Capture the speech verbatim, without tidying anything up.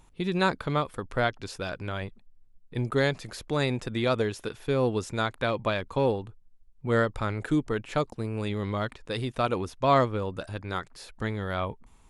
He did not come out for practice that night, and Grant explained to the others that Phil was knocked out by a cold, whereupon Cooper chucklingly remarked that he thought it was Barville that had knocked Springer out.